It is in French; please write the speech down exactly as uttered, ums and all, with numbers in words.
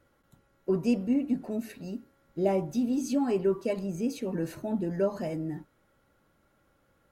Au début du conflit, la division est localisée sur le front de Lorraine.